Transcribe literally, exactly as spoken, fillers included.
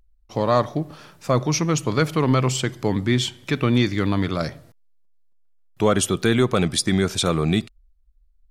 χωράρχου θα ακούσουμε στο δεύτερο μέρος της εκπομπής και τον ίδιο να μιλάει. Το Αριστοτέλειο Πανεπιστήμιο Θεσσαλονίκη